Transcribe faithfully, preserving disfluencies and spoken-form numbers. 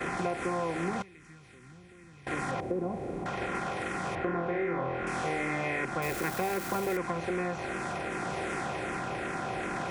plato muy delicioso, muy muy delicioso, pero como te digo, eh, pues acá cuando lo consumes